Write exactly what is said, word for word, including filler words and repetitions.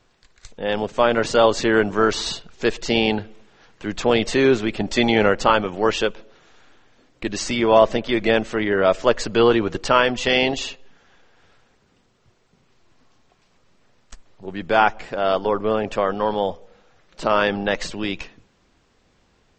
And we'll find ourselves here in verse fifteen through twenty-two as we continue in our time of worship. Good to see you all. Thank you again for your uh, flexibility with the time change. We'll be back, uh, Lord willing, to our normal time next week.